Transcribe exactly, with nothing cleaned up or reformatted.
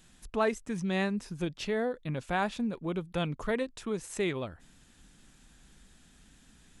spliced his man to the chair in a fashion that would have done credit to a sailor.